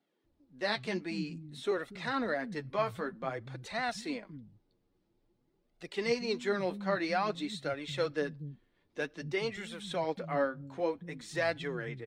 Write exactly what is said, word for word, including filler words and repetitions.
that can be sort of counteracted, buffered by potassium. The Canadian Journal of Cardiology study showed that, that the dangers of salt are, quote, exaggerated.